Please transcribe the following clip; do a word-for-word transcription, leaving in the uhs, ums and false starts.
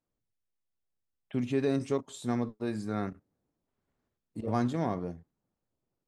Türkiye'de en çok sinemada izlenen. Yabancı mı abi?